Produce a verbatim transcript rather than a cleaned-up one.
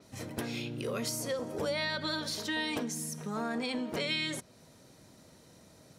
Your silk web of strings spun in this.